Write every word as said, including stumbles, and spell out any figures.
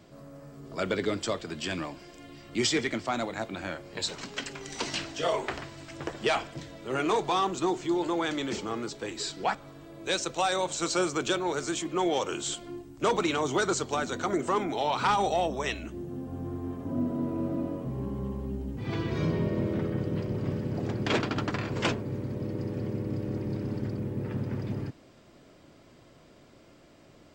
Well, I'd better go and talk to the general. You see if you can find out what happened to her. Yes, sir. Joe. Yeah? There are no bombs, no fuel, no ammunition on this base. What? Their supply officer says the general has issued no orders. Nobody knows where the supplies are coming from, or how, or when.